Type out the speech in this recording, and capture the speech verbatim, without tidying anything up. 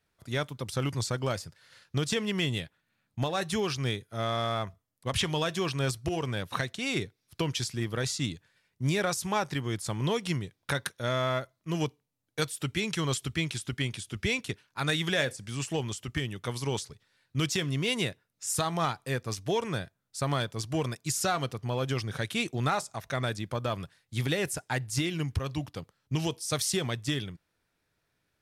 Я тут абсолютно согласен. Но, тем не менее, молодежный, э, вообще молодежная сборная в хоккее, в том числе и в России, не рассматривается многими как, э, ну вот, от ступеньки у нас ступеньки, ступеньки, ступеньки. Она является, безусловно, ступенью ко взрослой. Но, тем не менее, сама эта сборная, сама эта сборная и сам этот молодежный хоккей у нас, а в Канаде и подавно, является отдельным продуктом. Ну вот, совсем отдельным.